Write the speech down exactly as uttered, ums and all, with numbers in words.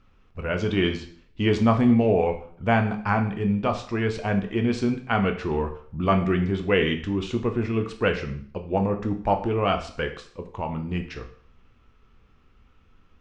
But as it is, he is nothing more than an industrious and innocent amateur blundering his way to a superficial expression of one or two popular aspects of common nature.